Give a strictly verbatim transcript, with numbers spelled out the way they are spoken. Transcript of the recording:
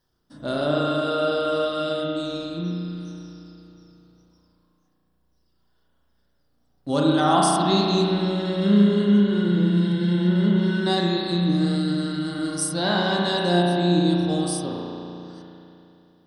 آمين. والعصر إن الإنسان لفي خسر